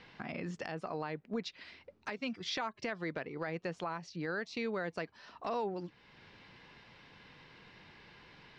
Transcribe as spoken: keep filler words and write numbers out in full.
as a lib, which I think shocked everybody, right? This last year or two, where it's like, oh,